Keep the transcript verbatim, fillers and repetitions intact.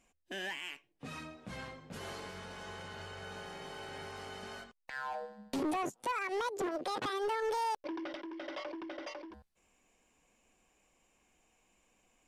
दोस्तों अब मैं झुमके पहन दूंगी।